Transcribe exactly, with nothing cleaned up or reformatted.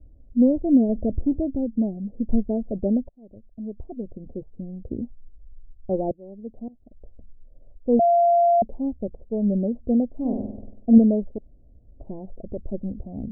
North America peopled by men who possess a democratic and republican Christianity, a rival of the Catholics. For the Catholics form the most democratic and the most class at the present time.